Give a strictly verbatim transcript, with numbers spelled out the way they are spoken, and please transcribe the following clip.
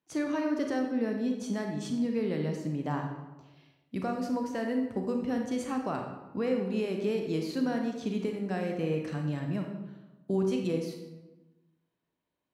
칠 화요제자 훈련이 지난 이십육일 열렸습니다. 유광수 목사는 복음편지 사 과 왜 우리에게 예수만이 길이 되는가에 대해 강의하며 오직 예수